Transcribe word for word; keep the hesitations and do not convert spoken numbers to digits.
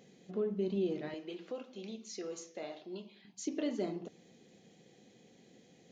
polveriera e del fortilizio esterni si presenta